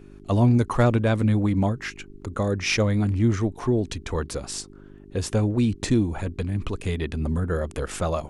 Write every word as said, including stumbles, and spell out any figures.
Along the crowded avenue we marched, the guards showing unusual cruelty towards us, as though we too had been implicated in the murder of their fellow.